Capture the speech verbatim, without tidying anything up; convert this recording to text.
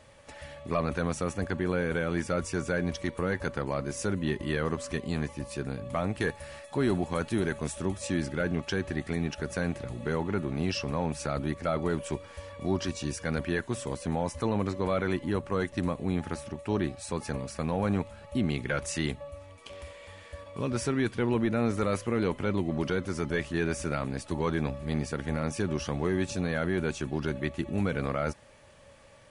Glavna tema sastanka bila je realizacija zajedničkih projekata vlade Srbije i Evropske investicione banke koji obuhvataju rekonstrukciju i izgradnju četiri klinička centra u Beogradu, Nišu, Novom Sadu i Kragujevcu. Vučić i Skanapjeko su osim ostalom razgovarali i o projektima u infrastrukturi, socijalnom stanovanju i migraciji. Vlada Srbije trebalo bi danas da raspravlja o predlogu budžeta za dve hiljade sedamnaestu. godinu. Ministar finansija Dušan Vujović je najavio da će budžet biti umereno različit